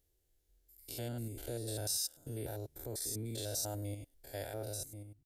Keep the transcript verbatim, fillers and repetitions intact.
Kion pelas vi alproksimiĝas al mi kaj aŭdas min?